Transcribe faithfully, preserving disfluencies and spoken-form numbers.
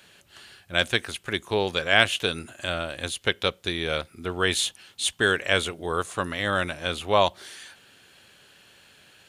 And I think it's pretty cool that Ashton uh, has picked up the uh, the race spirit, as it were, from Aaron as well.